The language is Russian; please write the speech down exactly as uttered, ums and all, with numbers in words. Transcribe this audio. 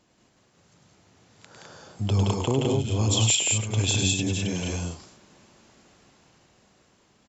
доктор кто двадцать четвертое сентября